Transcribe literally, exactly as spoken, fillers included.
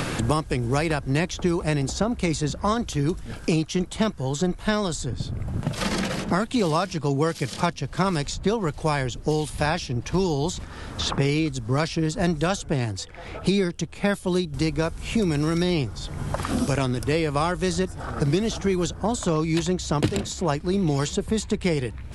bumping right up next to, and in some cases onto, ancient temples and palaces. Archaeological work at Pachacamac still requires old-fashioned tools, spades, brushes, and dustpans, here to carefully dig up human remains. But on the day of our visit, the ministry was also using something slightly more sophisticated.